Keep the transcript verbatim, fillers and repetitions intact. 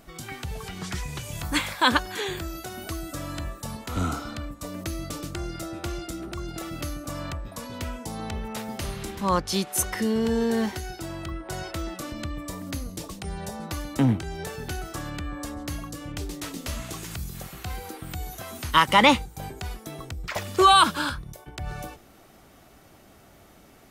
落ち着く。うん。あかね。うわっ。